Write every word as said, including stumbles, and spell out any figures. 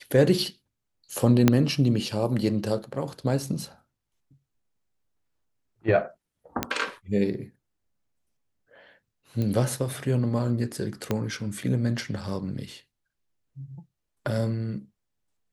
Werde ich von den Menschen, die mich haben, jeden Tag gebraucht, meistens? Ja. Hey. Hm, Was war früher normal und jetzt elektronisch und viele Menschen haben mich? Ähm,